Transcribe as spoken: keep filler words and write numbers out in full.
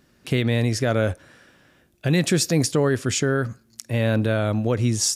came in. He's got a an interesting story for sure. And um, what he's